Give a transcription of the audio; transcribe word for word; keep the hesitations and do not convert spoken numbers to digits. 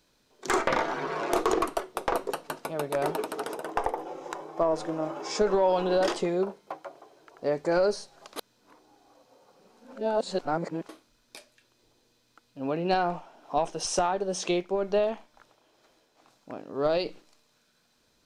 There we go. Ball's gonna should roll into that tube. There it goes. Yeah, that's it. I'm gonna. And what do you know? Off the side of the skateboard there, went right